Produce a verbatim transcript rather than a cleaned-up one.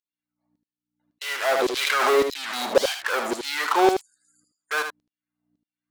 And as we make our way to the back of the vehicle,